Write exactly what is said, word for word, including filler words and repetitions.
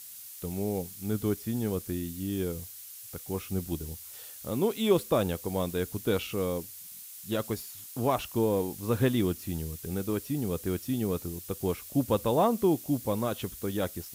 Тому недооцінювати її також не будемо. Ну і остання команда, яку теж якось важко взагалі оцінювати. Недооцінювати, оцінювати. Тут також купа таланту, купа начебто якісних